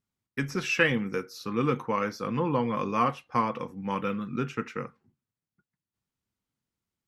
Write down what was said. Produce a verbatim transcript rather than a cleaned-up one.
It's a shame that soliloquies are no longer a large part of modern literature.